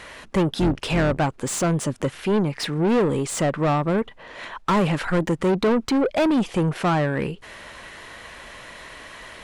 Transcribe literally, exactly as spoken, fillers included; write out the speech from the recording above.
think you'd care about the Sons of the Phoenix, really," said Robert. "I have heard that they don't do anything fiery."